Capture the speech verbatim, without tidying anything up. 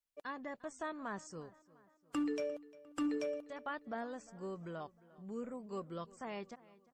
Ada pesan masuk. Cepat balas goblok. Buru goblok saya.